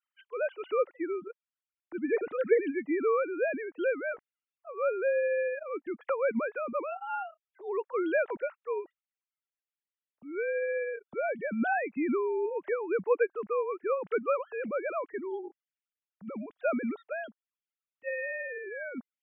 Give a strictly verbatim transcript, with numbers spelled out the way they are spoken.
כאילו, כאורי פרוטקטור טוב, כאורי דברים אחרים בגנה, או כאילו, ממוצע מנוסף.